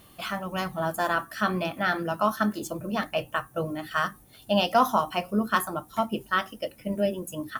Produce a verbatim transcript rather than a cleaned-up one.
ทางโรงแรมของเราจะรับคำแนะนำแล้วก็คำติชมทุกอย่างไปปรับปรุงนะคะยังไงก็ขออภัยคุณลูกค้าสำหรับข้อผิดพลาดที่เกิดขึ้นด้วยจริงๆค่ะ